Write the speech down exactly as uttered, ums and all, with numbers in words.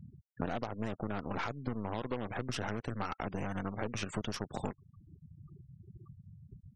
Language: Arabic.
يعني ابعد ما يكون عنه. لحد النهارده ما بحبش الحاجات المعقده، يعني انا ما بحبش الفوتوشوب خالص.